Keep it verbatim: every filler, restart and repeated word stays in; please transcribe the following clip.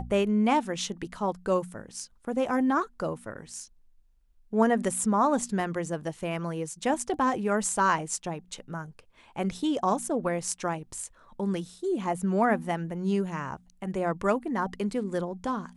They never should be called gophers, for they are not gophers. One of the smallest members of the family is just about your size, Striped Chipmunk, and he also wears stripes, only he has more of them than you have, and they are broken up into little dots.